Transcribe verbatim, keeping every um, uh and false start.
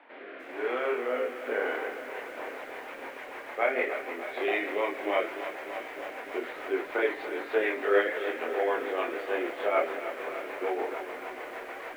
Funny, see, one was they're facing the same direction, the horns on the same side of the door.